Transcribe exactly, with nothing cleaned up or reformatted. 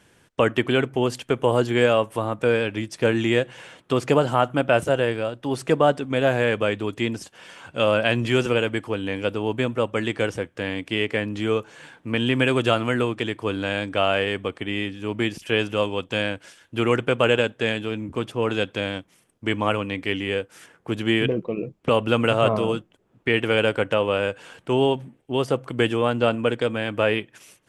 Particular post पे पहुंच गए, आप वहाँ पे रीच कर लिए, तो उसके बाद हाथ में पैसा रहेगा, तो उसके बाद मेरा है भाई दो तीन एनजीओज वगैरह भी खोलने का, तो वो भी हम प्रॉपरली कर सकते हैं कि एक एनजीओ मेनली मेरे को जानवर लोगों के लिए खोलना है, गाय बकरी जो भी स्ट्रेस डॉग होते हैं, जो रोड पे पड़े रहते हैं, जो इनको छोड़ देते हैं बीमार होने के लिए, कुछ भी बिल्कुल। प्रॉब्लम रहा तो हाँ। पेट वगैरह कटा हुआ है, तो वो वो सब बेजुबान जानवर का मैं भाई